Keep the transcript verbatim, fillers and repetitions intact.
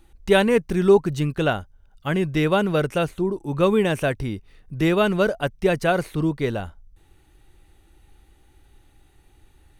त्याने त्रिलोक जिंकला आणि देवांवरचा सूड उगविण्यासाठी देवांवर अत्याचार सुरू केला.